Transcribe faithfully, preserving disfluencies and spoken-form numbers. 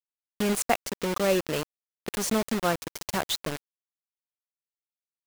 He inspected them gravely, but was not invited to touch them.